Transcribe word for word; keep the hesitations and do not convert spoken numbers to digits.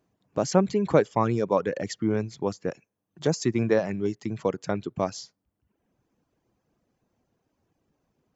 But something quite funny about that experience was that just sitting there and waiting for the time to pass.